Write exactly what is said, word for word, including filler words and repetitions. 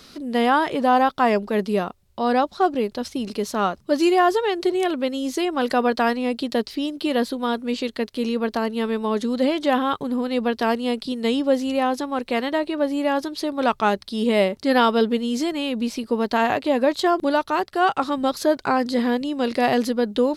नया इदारा कायम कर दिया। और अब खबरें तफसील के साथ। वज़ीर आज़म एंथनी अल्बनीज़े मल्का बरतानिया की तदफीन की रसूमात में शिरकत के लिए बरतानिया में मौजूद है, जहां उन्होंने बरतानिया की नई वज़ीर आज़म और कनाडा के वज़ीर आज़म से मुलाकात की है। जनाब अल्बनीज़े ने ए बी सी को बताया कि अगरचे मुलाकात का अहम मकसद आन जहानी मल्का एलिज़ाबेथ दोम